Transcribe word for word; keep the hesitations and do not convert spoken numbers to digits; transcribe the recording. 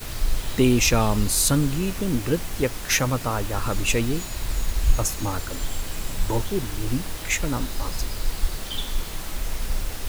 तेषां सङ्गीतनृत्यक्षमतायाः विषये अस्माकं बहु निरीक्षणम् आसीत्।